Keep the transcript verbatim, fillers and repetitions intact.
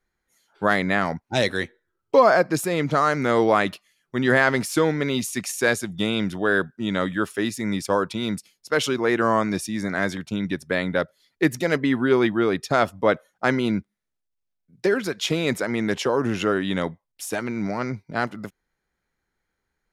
right now. I agree. But at the same time, though, like when you're having so many successive games where, you know, you're facing these hard teams, especially later on in the season as your team gets banged up, it's going to be really, really tough. But I mean, there's a chance. I mean, the Chargers are, you know, seven and one after the